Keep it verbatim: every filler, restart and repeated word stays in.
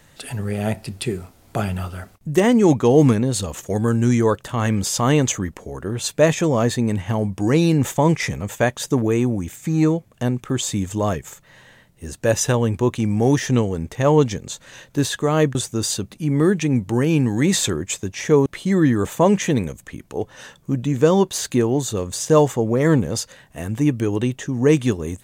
and reacted to by another. Daniel Goleman is a former New York Times science reporter specializing in how brain function affects the way we feel and perceive life. His best-selling book, Emotional Intelligence, describes the emerging brain research that shows superior functioning of people who develop skills of self-awareness and the ability to regulate